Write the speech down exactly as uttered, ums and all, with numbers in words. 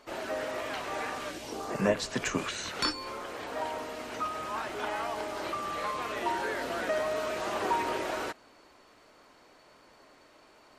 And that's the truth.